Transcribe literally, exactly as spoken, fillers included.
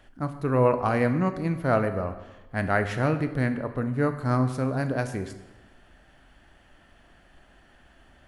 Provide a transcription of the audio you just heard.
After all, I am not infallible, and I shall depend upon your counsel and assist.